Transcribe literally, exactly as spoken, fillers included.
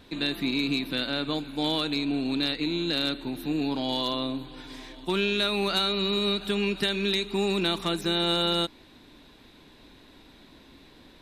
فيه فأبى الظالمون إلا كفورا قل لو أنتم تملكون خزائن